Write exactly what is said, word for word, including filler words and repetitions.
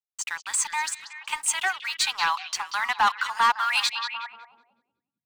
Listeners, consider reaching out to learn about collaboration.